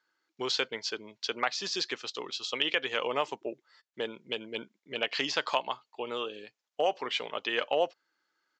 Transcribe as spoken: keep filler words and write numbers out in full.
modsætning til den, til den marxistiske forståelse, som ikke er det her underforbrug, men, men, men, men at kriser kommer grundet øh, overproduktion, og det er over